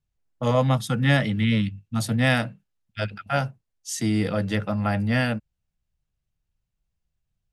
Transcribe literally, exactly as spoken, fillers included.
Oh, maksudnya ini, maksudnya eh, apa si ojek online-nya